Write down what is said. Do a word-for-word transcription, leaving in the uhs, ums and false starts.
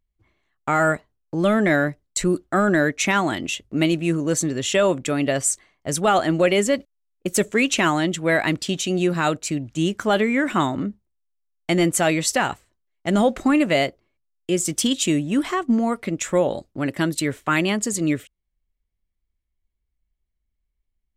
our learner to earner challenge. Many of you who listen to the show have joined us as well. And what is it? It's a free challenge where I'm teaching you how to declutter your home and then sell your stuff. And the whole point of it is to teach you, you have more control when it comes to your finances and your